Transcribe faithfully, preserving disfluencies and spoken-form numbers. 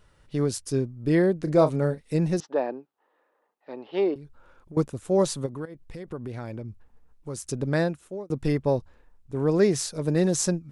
He was to beard the governor in his den, and he, with the force of a great paper behind him, was to demand for the people the release of an innocent